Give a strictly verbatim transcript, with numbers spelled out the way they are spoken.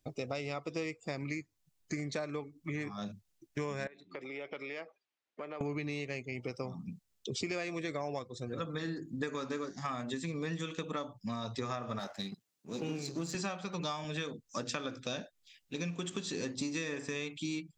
अरे भाई यहाँ पे तो एक फैमिली, तीन चार लोग भी हाँ जो है, जो कर लिया कर लिया, वरना वो भी नहीं है कहीं कहीं पे तो। हाँ। तो इसीलिए भाई मुझे गाँव बहुत पसंद है। मतलब मिल देखो देखो हाँ, जैसे कि मिलजुल के पूरा अ, त्योहार मनाते हैं। उ उस हम्म। उस हिसाब से तो गाँव मुझे अच्छा लगता है। लेकिन कुछ-कुछ चीज़ें ऐसे हैं कि